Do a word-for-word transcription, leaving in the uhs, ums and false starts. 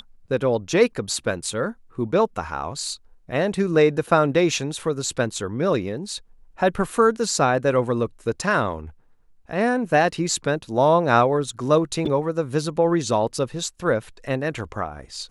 that old Jacob Spencer, who built the house, and who laid the foundations for the Spencer millions, had preferred the side that overlooked the town, and that he spent long hours gloating over the visible results of his thrift and enterprise.